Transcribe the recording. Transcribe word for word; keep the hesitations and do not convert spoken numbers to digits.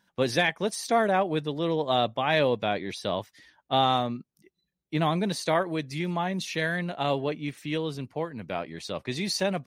But Zach, let's start out with a little uh, bio about yourself. Um, you know, I'm going to start with, do you mind sharing uh, what you feel is important about yourself? Because you sent a